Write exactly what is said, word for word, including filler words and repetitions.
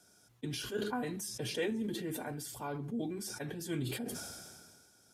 In Schritt eins erstellen Sie mit Hilfe eines Fragebogens ein Persönlichkeitsprofil.